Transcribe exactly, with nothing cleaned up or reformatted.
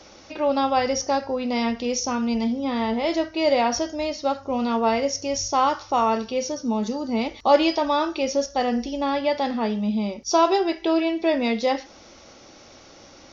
Corona virus का कोई नया केस सामने नहीं आया है, जबकि रियासत में इस वक्त कोरोना वायरस के सात फाल केसेस मौजूद हैं और ये तमाम केसेस करंटीना या तन्हाई में हैं। साबिक विक्टोरियन प्रीमियर जेफ